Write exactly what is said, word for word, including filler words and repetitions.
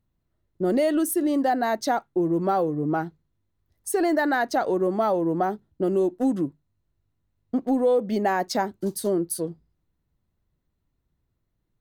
nọ n'elu silinda na-acha oroma oroma. Silinda na-acha oroma oroma nọ n'okpuru mkpụrụ obi na-acha ntụ ntụ.